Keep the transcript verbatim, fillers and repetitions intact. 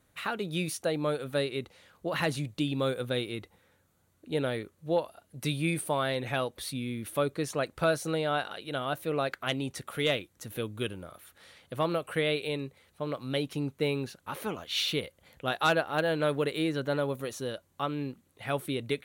How do you stay motivated? What has you demotivated? You know, what do you find helps you focus? Like personally, I, you know, I feel like I need to create to feel good enough. If I'm not creating, if I'm not making things, I feel like shit. Like, I don't, I don't know what it is. I don't know whether it's a unhealthy addiction